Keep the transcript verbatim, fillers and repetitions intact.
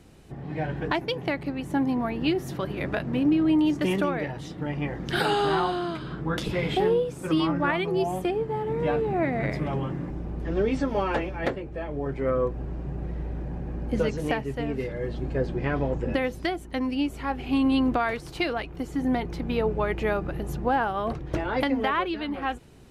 We gotta put I think there could be something more useful here, but maybe we need the storage. Desk right here. Workstation. Casey, why didn't you say that earlier? Yeah, that's what I want. And the reason why I think that wardrobe is doesn't excessive. need to be there is because we have all this. There's this, and these have hanging bars too. Like this is meant to be a wardrobe as well. And, I and that even has